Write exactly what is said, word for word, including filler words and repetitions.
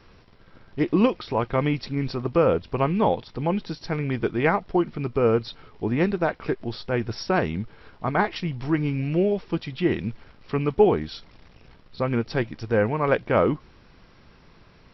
It looks like I'm eating into the birds, but I'm not. The monitor's telling me that the out point from the birds, or the end of that clip, will stay the same. I'm actually bringing more footage in from the boys. So I'm going to take it to there, and when I let go,